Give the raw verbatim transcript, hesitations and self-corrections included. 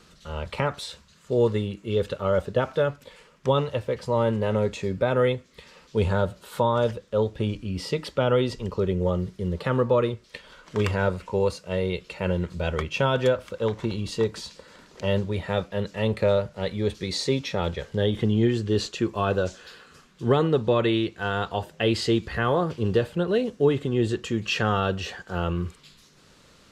uh, caps for the E F to R F adapter, one F X Line Nano two battery. We have five L P E six batteries, including one in the camera body. We have, of course, a Canon battery charger for L P E six, and we have an Anker uh, U S B C charger. Now you can use this to either run the body uh, off A C power indefinitely, or you can use it to charge um,